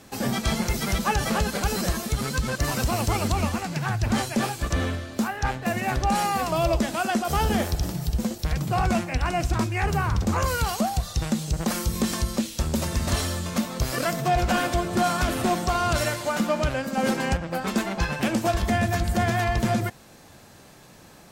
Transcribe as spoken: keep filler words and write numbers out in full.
¡Esa mierda! Recuerda mucho a su padre cuando vuela en la avioneta.